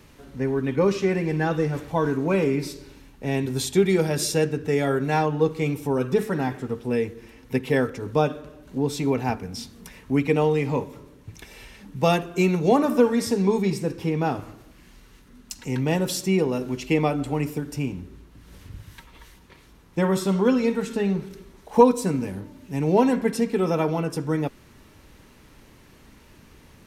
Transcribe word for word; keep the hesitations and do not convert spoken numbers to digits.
They were negotiating and now they have parted ways, and the studio has said that they are now looking for a different actor to play the character, but we'll see what happens. We can only hope. But in one of the recent movies that came out, in Man of Steel, which came out in twenty thirteen, there were some really interesting quotes in there, and one in particular that I wanted to bring up.